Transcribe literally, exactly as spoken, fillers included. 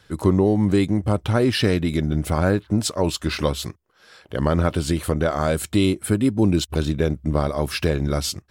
Ökonomen wegen parteischädigenden Verhaltens ausgeschlossen. Der Mann hatte sich von der AfD für die Bundespräsidentenwahl aufstellen lassen.